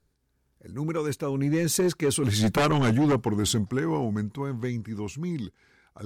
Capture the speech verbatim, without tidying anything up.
El número de estadounidenses que solicitaron ayuda por desempleo aumentó en veintidós mil,